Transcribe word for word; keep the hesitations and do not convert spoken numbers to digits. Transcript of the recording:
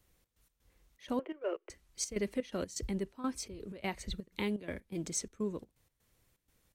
Scholder wrote, "State officials and the party reacted with anger and disapproval."